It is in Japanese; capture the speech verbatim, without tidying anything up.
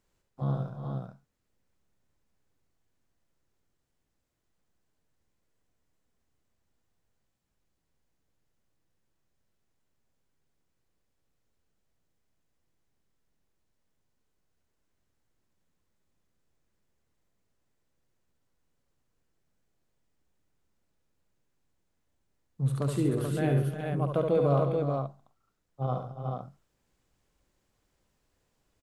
はいはい。難しいですね。まあ、例えば、ああ、